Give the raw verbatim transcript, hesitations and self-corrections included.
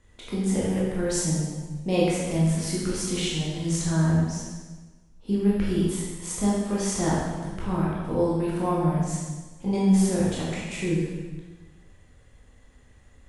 considerate person, makes against the superstition of his times. He repeats step for step the part of old reformers, and in the search after truth.